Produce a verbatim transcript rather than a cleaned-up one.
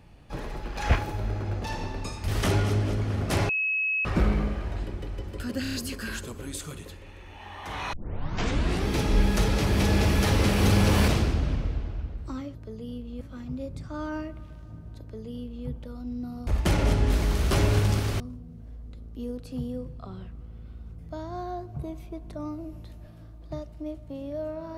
Подожди-ка. Что происходит? I believe you find it hard to believe you don't know the beauty you are. But if you don't, let me be your eyes.